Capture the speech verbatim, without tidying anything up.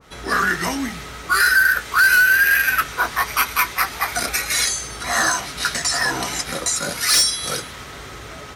Where are you going?